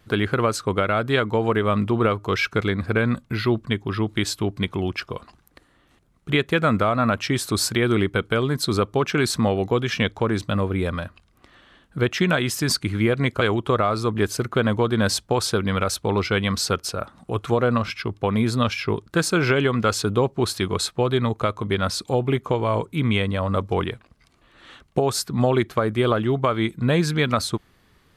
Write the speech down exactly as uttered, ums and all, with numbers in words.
Telji Hrvatskog radija govori vam Dubravko Škrlin-Hren, župnik u župi Stupnik Lučko. Prije tjedan dana na čistu srijedu ili pepelnicu započeli smo ovogodišnje korizmeno vrijeme. Većina istinskih vjernika je u to razdoblje crkvene godine s posebnim raspoloženjem srca, otvorenošću, poniznošću, te sa željom da se dopusti Gospodinu kako bi nas oblikovao i mijenjao na bolje. Post, molitva i djela ljubavi neizmjerna su